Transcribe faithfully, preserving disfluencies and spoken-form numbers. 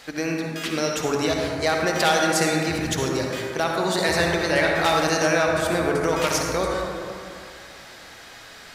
दिन मतलब छोड़ दिया या आपने चार दिन सेविंग की फिर छोड़ दिया, फिर आपको कुछ ऐसा इंटरव्यू आएगा, आप आप उसमें विड्रॉ कर सकते हो।